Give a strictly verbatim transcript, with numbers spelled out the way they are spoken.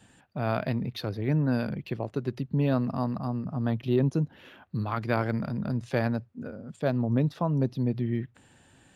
Uh, en ik zou zeggen, uh, ik geef altijd de tip mee aan, aan, aan, aan mijn cliënten. Maak daar een, een, een fijne, uh, fijn moment van met, met uw